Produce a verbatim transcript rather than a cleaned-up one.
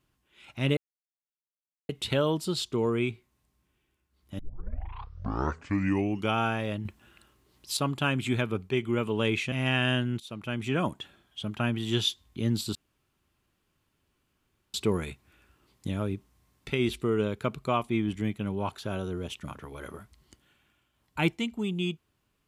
And it, it tells a story. And back to the old guy, and sometimes you have a big revelation, and sometimes you don't. Sometimes it just ends the story. You know, he pays for a cup of coffee he was drinking and walks out of the restaurant or whatever. I think we need